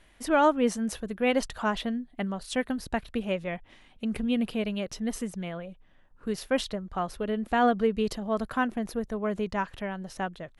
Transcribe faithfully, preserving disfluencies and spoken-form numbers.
These were all reasons for the greatest caution and most circumspect behavior in communicating it to Missus Maylie, whose first impulse would infallibly be to hold a conference with the worthy doctor on the subject.